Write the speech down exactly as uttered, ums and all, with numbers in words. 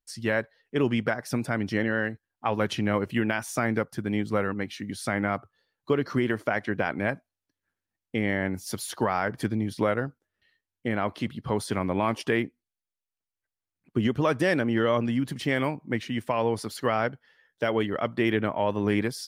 yet. It'll be back sometime in January. I'll let you know. If you're not signed up to the newsletter, make sure you sign up. Go to creator factor dot net and subscribe to the newsletter, and I'll keep you posted on the launch date. But you're plugged in. I mean, you're on the YouTube channel. Make sure you follow and subscribe. That way you're updated on all the latest.